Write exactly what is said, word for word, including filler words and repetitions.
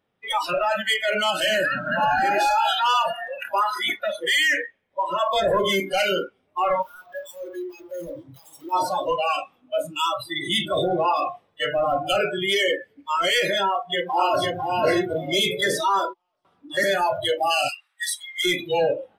खराज भी करना है इंशाअल्लाह। बाकी तकरीर वहाँ पर होगी कल और वहाँ पे और भी बातें का खुलासा होगा। बस आपसे ही कहूँगा कि बड़ा दर्द लिए आए हैं आपके पास, बड़ी उम्मीद के साथ है आपके पास। इस उम्मीद को